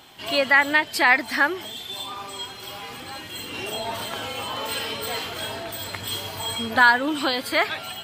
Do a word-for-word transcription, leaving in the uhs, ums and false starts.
केदारनाथ चार धाम। दारुण হয়েছে।